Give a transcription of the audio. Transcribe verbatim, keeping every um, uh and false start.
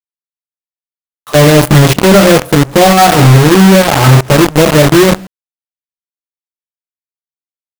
خلاص ماشي. ايه رأيك في القاعة اللي هي عن طريق بره ديت